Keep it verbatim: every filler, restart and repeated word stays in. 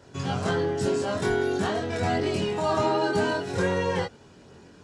The hunt is up and ready for the fray.